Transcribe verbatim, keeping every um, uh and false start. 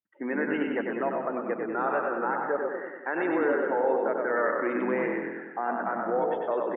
community, getting up and getting at it and active. Anywhere at all that there are greenways and, and walks out to